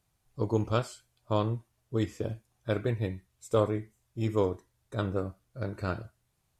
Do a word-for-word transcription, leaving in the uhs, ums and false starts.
O gwmpas, hon, weithiau, erbyn hyn, stori, i fod, ganddo, yn cael.